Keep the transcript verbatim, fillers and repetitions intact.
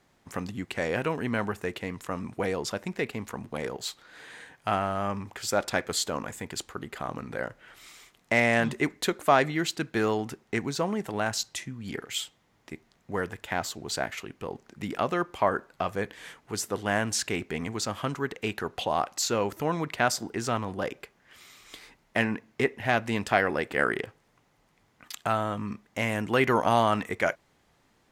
from the U K. I don't remember if they came from Wales. I think they came from Wales, um, because that type of stone, I think, is pretty common there. And it took five years to build. It was only the last two years the, where the castle was actually built. The other part of it was the landscaping. It was a hundred-acre plot. So Thornwood Castle is on a lake, and it had the entire lake area. Um, and later on, it got